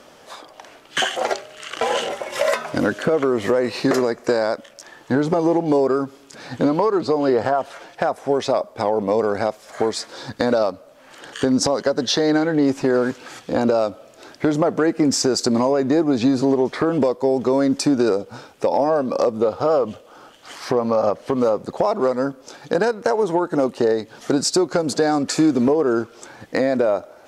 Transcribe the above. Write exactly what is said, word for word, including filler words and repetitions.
And our cover is right here like that. Here's my little motor. And the motor is only a half half horsepower motor, half horse. And uh, then it's all, got the chain underneath here. And uh, here's my braking system. And all I did was use a little turnbuckle going to the, the arm of the hub from uh, from the, the quad runner. And that, that was working okay. But it still comes down to the motor. And uh,